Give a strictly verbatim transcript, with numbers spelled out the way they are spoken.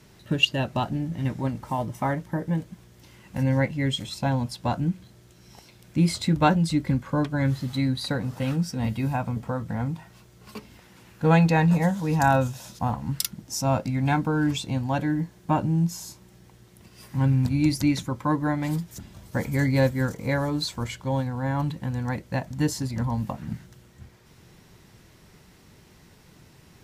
push that button and it wouldn't call the fire department. And then right here is your silence button. These two buttons you can program to do certain things, and I do have them programmed. Going down here, we have um, so your numbers and letter buttons. And you use these for programming. Right here you have your arrows for scrolling around, and then right that this is your home button.